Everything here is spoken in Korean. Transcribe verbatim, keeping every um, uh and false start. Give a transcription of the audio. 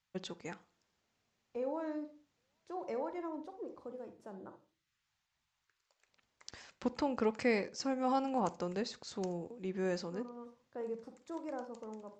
어느 쪽이야? 애월 쪽, 애월이랑은 조금 거리가 있지 않나? 보통 그렇게 설명하는 것 같던데, 숙소 리뷰에서는? 아, 그러니까 이게 북쪽이라서 그런가